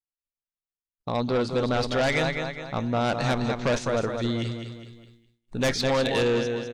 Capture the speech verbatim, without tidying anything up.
All I'm doing is Middle Mouse Dragon. I'm not having to press the letter V. The next one is